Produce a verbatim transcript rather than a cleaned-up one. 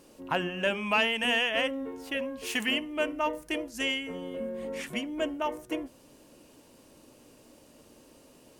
Alle meine Entchen schwimmen auf dem See, schwimmen auf dem